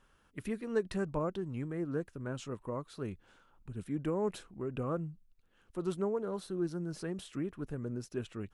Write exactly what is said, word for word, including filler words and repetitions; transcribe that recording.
If you can lick Ted Barton, you may lick the Master of Croxley. But if you don't, we're done. For there's no one else who is in the same street with him in this district.